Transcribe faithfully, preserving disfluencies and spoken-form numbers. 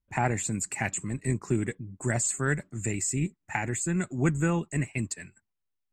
Paterson's catchment include Gresford, Vasey, Paterson, Woodville and Hinton.